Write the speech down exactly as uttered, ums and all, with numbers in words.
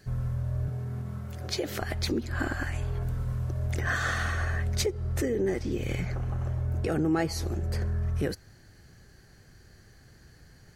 Ce faci, Mihai? Ce tânăr e. Eu nu mai sunt. Eu